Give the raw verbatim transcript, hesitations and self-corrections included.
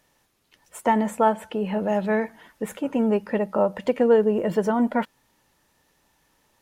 Stanislavski, however, was scathingly critical, particularly of his own performance.